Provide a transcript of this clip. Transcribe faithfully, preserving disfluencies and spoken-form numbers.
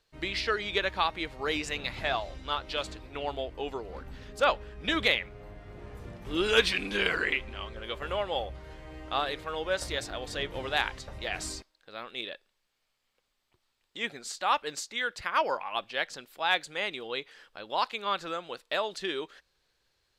be sure you get a copy of Raising Hell, not just normal Overlord. So, new game. Legendary. No, I'm going to go for normal. Uh, Infernal Abyss, yes, I will save over that. Yes, because I don't need it. You can stop and steer tower objects and flags manually by locking onto them with L two.